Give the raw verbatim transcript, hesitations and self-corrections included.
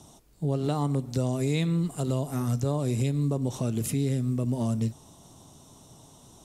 واللعن الدائم على أعدائهم ومخالفيهم ومعاندهم.